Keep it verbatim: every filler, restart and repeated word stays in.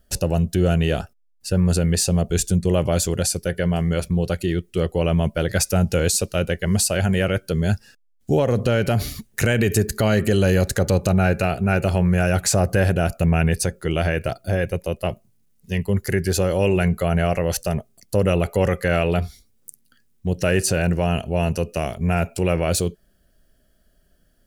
johtavan työn ja semmoisen, missä mä pystyn tulevaisuudessa tekemään myös muutakin juttuja kuin olemaan pelkästään töissä tai tekemässä ihan järjettömiä vuorotöitä. Kreditit kaikille, jotka tota näitä, näitä hommia jaksaa tehdä, että mä en itse kyllä heitä, heitä tota, niin kuin kritisoi ollenkaan ja arvostan todella korkealle, mutta itse en vaan, vaan tota, näe tulevaisuutta.